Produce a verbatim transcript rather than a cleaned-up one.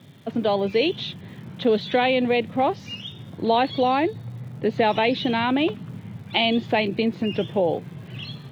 one thousand dollars each to Australian Red Cross, Lifeline, the Salvation Army and Saint Vincent de Paul.